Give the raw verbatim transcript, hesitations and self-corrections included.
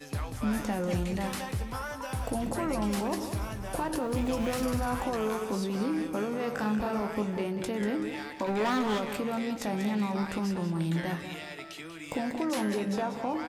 Ntalwenda ku Nkulungo kwata oluguudo oluvaako olwokubiri oluva e Kampala okudda Entebbe obuwanvu bwa kilomita nnya n'obutundu mwenda. Ku Nkulungo eddako